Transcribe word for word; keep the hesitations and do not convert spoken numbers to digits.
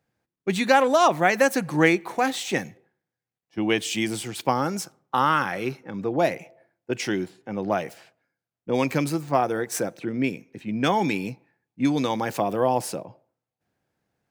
But you got to love, right? That's a great question. To which Jesus responds, I am the way, the truth, and the life. No one comes to the Father except through me. If you know me, you will know my Father also.